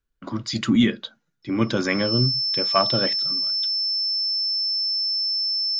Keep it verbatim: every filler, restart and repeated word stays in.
Gut situiert: die Mutter Sängerin, der Vater Rechtsanwalt.